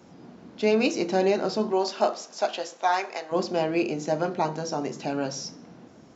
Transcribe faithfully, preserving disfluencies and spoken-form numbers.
Jamie's Italian also grows herbs such as thyme and rosemary in Seven planters on its terrace.